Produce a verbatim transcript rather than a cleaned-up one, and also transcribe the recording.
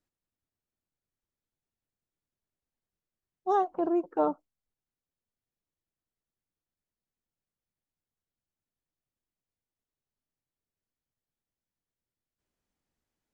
Ah, qué rico.